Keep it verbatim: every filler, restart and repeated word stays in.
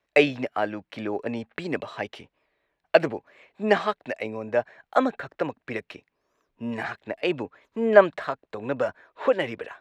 ꯑꯩꯅ ꯑꯥꯂꯨ ꯀꯤꯂꯣ ꯑꯅꯤ ꯄꯤꯅꯕ ꯍꯥꯏꯈꯤ, ꯑꯗꯨꯕꯨ ꯅꯍꯥꯛꯅ ꯑꯩꯉꯣꯟꯗ ꯑꯃꯈꯛꯇꯃꯛ ꯄꯤꯔꯛꯈꯤ꯫ ꯅꯍꯥꯛꯅ ꯑꯩꯕꯨ ꯅꯝꯊꯥꯛ ꯇꯧꯅꯕ ꯍꯣꯠꯅꯔꯤꯕꯔꯥ?